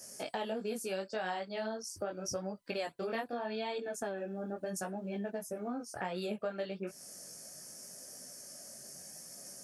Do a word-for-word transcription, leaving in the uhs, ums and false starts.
A los dieciocho años, cuando somos criaturas todavía y no sabemos, no pensamos bien lo que hacemos, ahí es cuando elegimos